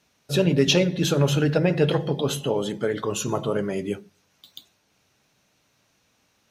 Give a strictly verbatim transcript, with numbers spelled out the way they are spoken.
Prestazioni decenti sono solitamente troppo costosi per il consumatore medio.